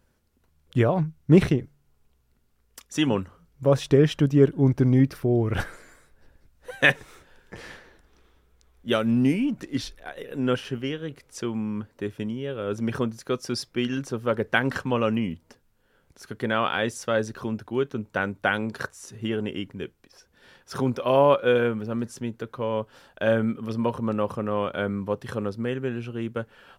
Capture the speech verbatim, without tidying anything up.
Ja, Michi. Simon. Was stellst du dir unter nichts vor? Ja, nichts ist noch schwierig zu definieren. Also mir kommt jetzt gerade so das Bild, so wegen «Denk mal an nichts». Das geht genau ein, zwei Sekunden gut und dann denkt das Hirn irgendetwas. Es kommt an, äh, was haben wir jetzt Mittag gehabt, ähm, was machen wir nachher noch, ähm, was ich noch ein Mail schreiben.